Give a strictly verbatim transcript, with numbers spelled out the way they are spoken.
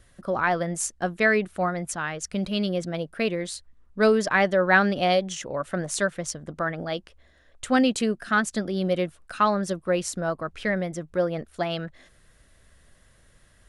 Islands of varied form and size, containing as many craters, rose either around the edge or from the surface of the burning lake. Twenty-two constantly emitted columns of gray smoke or pyramids of brilliant flame.